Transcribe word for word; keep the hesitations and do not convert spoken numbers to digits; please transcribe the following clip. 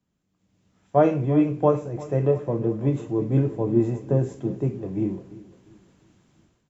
Five viewing pods extended from the bridge were built for visitors to take the view